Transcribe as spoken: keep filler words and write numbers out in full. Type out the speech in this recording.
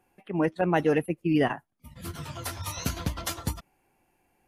que muestran mayor efectividad.